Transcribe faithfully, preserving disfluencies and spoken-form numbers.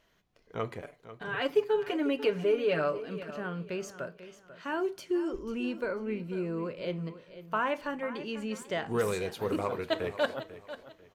Okay. Uh, I think I'm going to make a video and put it on Facebook. How to leave a review in five hundred easy steps. Really, that's what about what it takes.